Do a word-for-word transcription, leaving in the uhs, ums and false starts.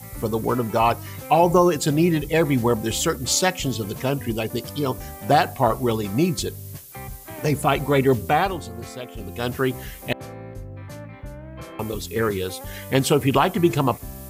for the Word of God, although it's needed everywhere. But there's certain sections of the country that I think, you know, that part really needs it. They fight greater battles in this section of the country and on those areas. And so if you'd like to become a